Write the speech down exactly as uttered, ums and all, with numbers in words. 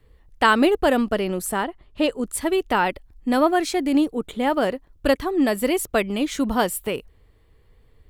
तामीळ परंपरेनुसार, हे उत्सवी ताट नववर्ष दिनी उठल्यावर प्रथम नजरेस पडणे शुभ असते.